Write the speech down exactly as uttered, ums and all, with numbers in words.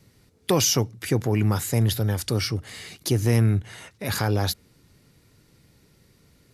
τόσο πιο πολύ μαθαίνεις τον εαυτό σου και δεν ε, χαλάς.